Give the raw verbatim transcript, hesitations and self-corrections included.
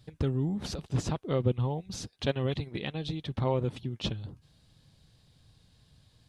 And the roofs of the suburban homes, generating the energy to power the future.